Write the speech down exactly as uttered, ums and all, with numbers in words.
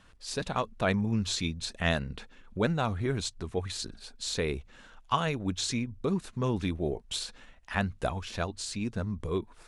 Set out thy moon seeds, and, when thou hearest the voices, say, I would see both mouldy warps, and thou shalt see them both.